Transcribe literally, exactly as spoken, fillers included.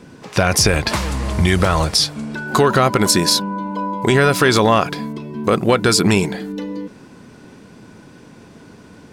That's it. New Balance. Core competencies. We hear that phrase a lot, but what does it mean?